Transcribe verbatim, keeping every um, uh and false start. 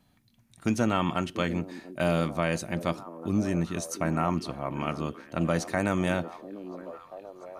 Künstlernamen ansprechen, äh, weil es einfach unsinnig ist, zwei Namen zu haben. Also dann weiß keiner mehr,